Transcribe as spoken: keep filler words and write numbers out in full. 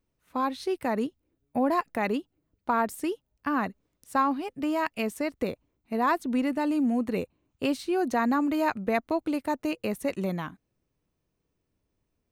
ᱯᱷᱟᱨᱥᱤ ᱠᱟᱹᱨᱤ, ᱚᱲᱟᱜ ᱠᱟᱹᱨᱤ, ᱯᱟᱹᱨᱥᱤ ᱟᱨ ᱥᱟᱣᱦᱮᱫ ᱨᱮᱭᱟᱜ ᱮᱥᱮᱨᱛᱮ ᱨᱟᱡᱽᱵᱤᱨᱟᱹᱫᱟᱹᱞᱤ ᱢᱩᱫᱽᱨᱮ ᱮᱥᱤᱭᱚ ᱡᱟᱱᱟᱢ ᱨᱮᱭᱟᱜ ᱵᱮᱯᱚᱠ ᱞᱮᱠᱟᱛᱮ ᱮᱥᱮᱫ ᱞᱮᱱᱟ ᱾